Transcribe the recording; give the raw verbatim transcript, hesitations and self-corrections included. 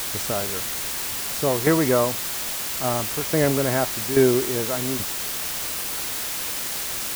the sizer. So here we go. Um, first thing I'm going to have to do is I need